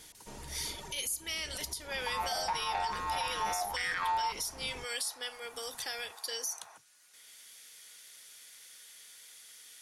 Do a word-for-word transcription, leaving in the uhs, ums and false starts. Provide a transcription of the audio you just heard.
Its main literary value and appeal is formed by its numerous memorable characters.